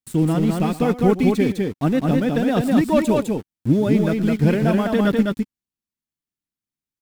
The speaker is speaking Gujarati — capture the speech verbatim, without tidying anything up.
સોનાની સાંકળ ખોટી છે અને તમે તેને અસલી કહો છો. હું અહીં નકલી ઘરેણા માટે નથી.